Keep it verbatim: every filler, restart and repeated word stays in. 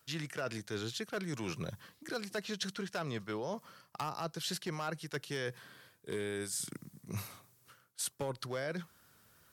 wzięli, kradli te rzeczy, kradli różne. I kradli takie rzeczy, których tam nie było, a, a te wszystkie marki takie yy, sportwear,